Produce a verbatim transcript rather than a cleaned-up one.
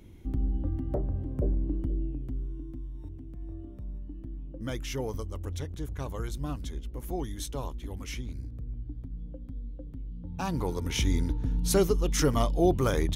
Make sure that the protective cover is mounted before you start your machine. Angle the machine so that the trimmer or blade